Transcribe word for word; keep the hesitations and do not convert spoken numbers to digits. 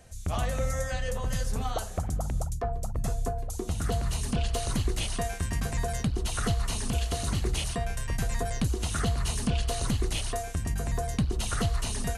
Are you ready for this one?